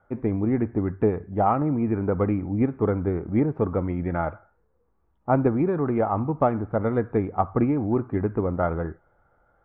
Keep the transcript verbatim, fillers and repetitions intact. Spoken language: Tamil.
முறியடித்துவிட்டு யானை மீதிருந்தபடி உயிர் துறந்து வீர சொர்க்கம் எய்தினார். அந்த வீரருடைய அம்பு பாய்ந்த சடலத்தை அப்படியே ஊருக்கு எடுத்து வந்தார்கள்.